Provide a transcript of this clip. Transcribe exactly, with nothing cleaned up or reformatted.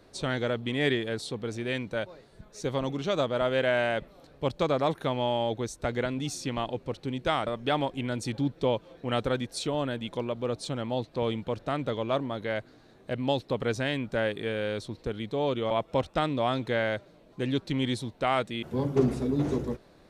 dei Carabinieri e il suo presidente Stefano Cruciata per avere portato ad Alcamo questa grandissima opportunità. Abbiamo innanzitutto una tradizione di collaborazione molto importante con l'Arma che è molto presente eh, sul territorio, apportando anche degli ottimi risultati. Porgo un saluto per